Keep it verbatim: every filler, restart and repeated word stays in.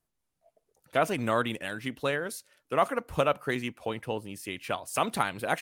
guys like Nardine energy players, they're not going to put up crazy point totals in E C H L. Sometimes, actually,